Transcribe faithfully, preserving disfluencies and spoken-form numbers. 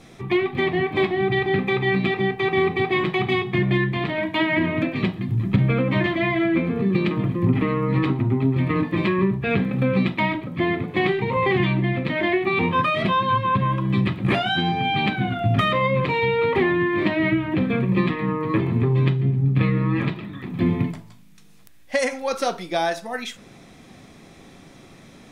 What's up, you guys? Marty Sh